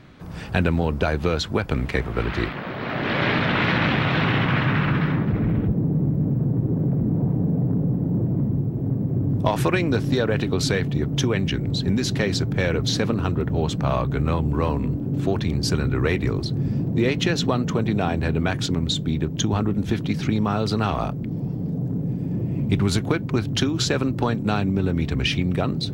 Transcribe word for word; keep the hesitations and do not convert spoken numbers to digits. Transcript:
and a more diverse weapon capability. Offering the theoretical safety of two engines, in this case a pair of seven hundred horsepower Gnome-Rhone fourteen cylinder radials, the H S one twenty-nine had a maximum speed of two hundred fifty-three miles an hour. It was equipped with two seven point nine millimeter machine guns,